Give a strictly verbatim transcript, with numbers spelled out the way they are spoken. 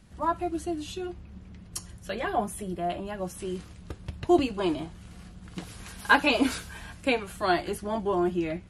Rock, paper, scissors, shoe. So y'all gonna see that, and y'all gonna see who be winning. I can't, can't even front. It's one boy on here.